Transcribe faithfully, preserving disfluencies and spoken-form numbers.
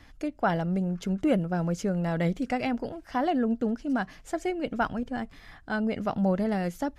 kết quả là mình trúng tuyển vào một trường nào đấy thì các em cũng khá là lúng túng khi mà sắp xếp nguyện vọng ấy thưa anh. À, nguyện vọng một hay là sắp